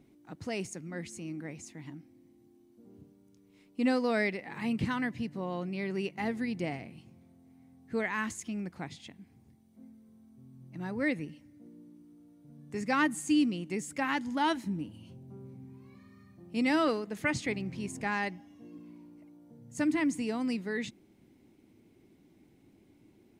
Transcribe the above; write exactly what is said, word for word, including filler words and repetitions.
a place of mercy and grace for him. You know, Lord, I encounter people nearly every day who are asking the question, am I worthy? Does God see me? Does God love me? You know, the frustrating piece, God, sometimes the only version